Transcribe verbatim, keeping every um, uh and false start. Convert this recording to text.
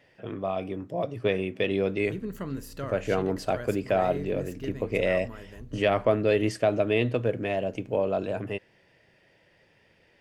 vaghi un po' di quei periodi Even from the che start, facevamo she'd un sacco express di grave cardio, del tipo misgivings about che my già eventual quando il riscaldamento per me era tipo l'allenamento.